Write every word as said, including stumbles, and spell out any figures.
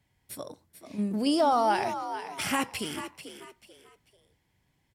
We are happy.